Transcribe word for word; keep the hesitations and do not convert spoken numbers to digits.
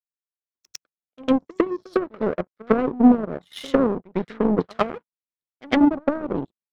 In the same circle, a bright mirror showed between the top and the body.